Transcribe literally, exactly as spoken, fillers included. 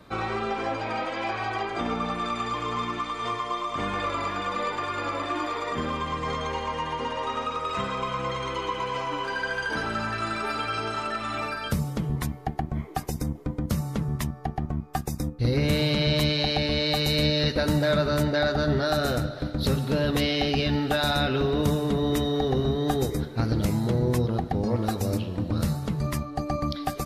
தந்தட தந்தட தன்னா சொர்க்கமே என்றாலும் அது நம்மூரை போல வரும்.